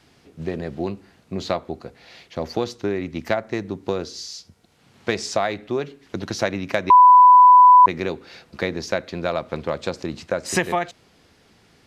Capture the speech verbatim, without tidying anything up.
de nebun, nu se apucă. Și au fost ridicate după, pe site-uri, pentru că s-a ridicat de greu un caiet de sarcini de ala pentru această licitație. Se face